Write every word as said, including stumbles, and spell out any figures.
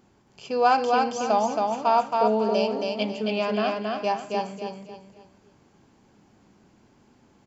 Kua Kim Song, Fa Po Leng, and Juliana Yasin.